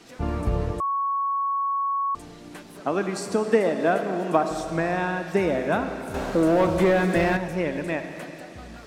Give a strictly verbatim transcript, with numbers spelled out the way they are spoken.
Jeg hadde lyst til å dele noen vers med dere og med hele menigheten.